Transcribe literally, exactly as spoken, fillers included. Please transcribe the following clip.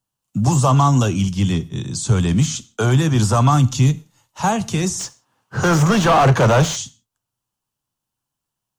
bu zamanla ilgili söylemiş. Öyle bir zaman ki herkes hızlıca arkadaş,